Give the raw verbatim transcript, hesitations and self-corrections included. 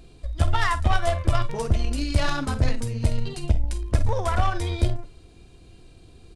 Nyumba ya kwa boarding ya mapenzi. Kuwaroni